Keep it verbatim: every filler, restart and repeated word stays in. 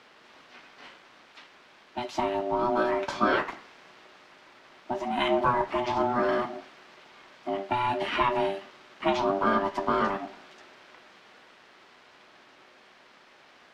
It's a Walmart clock with an N-bar pendulum rod and a big, heavy pendulum rod at the bottom.